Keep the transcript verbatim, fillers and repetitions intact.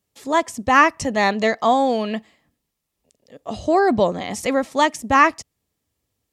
reflects back to them their own horribleness. It reflects back to